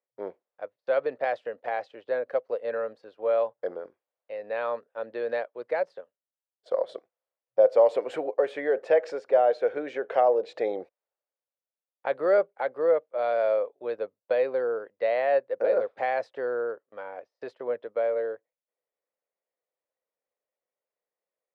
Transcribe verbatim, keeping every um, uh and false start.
Mm. I've, so I've been pastoring pastors, done a couple of interims as well. Amen. And now I'm, I'm doing that with Godstone. That's awesome. That's awesome. So, so you're a Texas guy. So who's your college team? I grew up. I grew up uh, with a Baylor dad, a Baylor uh. pastor. My sister went to Baylor.